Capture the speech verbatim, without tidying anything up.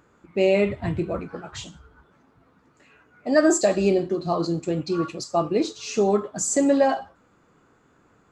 impaired antibody production. Another study in two thousand twenty, which was published, showed a similar